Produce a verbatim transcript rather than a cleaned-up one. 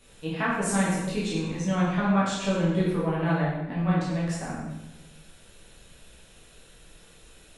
Half the science of teaching is knowing how much children do for one another and when to mix them.